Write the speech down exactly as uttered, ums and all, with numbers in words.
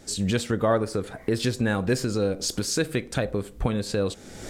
just regardless of, it's just now, this is a specific type of point of sales.